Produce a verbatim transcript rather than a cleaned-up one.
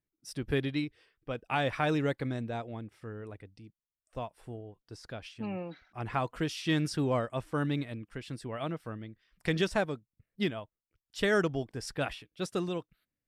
stupidity. But I highly recommend that one for like a deep, thoughtful discussion mm. on how Christians who are affirming and Christians who are unaffirming can just have a, you know, charitable discussion. Just a little